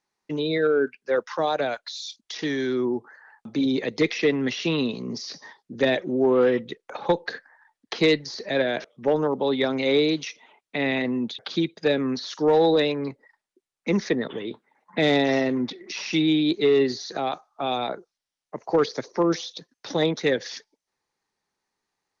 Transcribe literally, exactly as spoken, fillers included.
engineered their products to be addiction machines that would hook kids at a vulnerable young age and keep them scrolling infinitely. And she is, uh, uh, of course, the first plaintiff